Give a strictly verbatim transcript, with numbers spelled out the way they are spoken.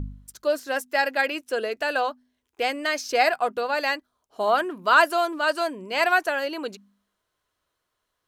West coast रस्त्यार गाडी चलयतालों तेन्ना शॅर ऑटोवाल्यान हॉर्न वाजोवन वाजोवन नॅर्वां चाळयलीं म्हजीं.